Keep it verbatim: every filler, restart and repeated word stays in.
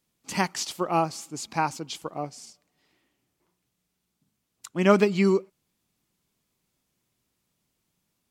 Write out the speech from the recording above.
text for us, this passage for us. We know that you